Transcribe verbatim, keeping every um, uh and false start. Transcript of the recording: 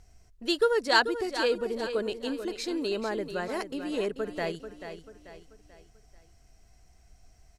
దిగువ జాబితా చేయబడిన కొన్ని ఇన్ఫ్లెక్షన్ నియమాల ద్వారా ఇవి ఏర్పడతాయి.